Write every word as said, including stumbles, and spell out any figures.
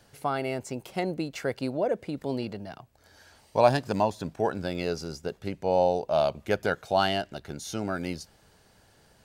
Financing can be tricky. What do people need to know? Well, I think the most important thing is, is that people uh, get their client, and the consumer needs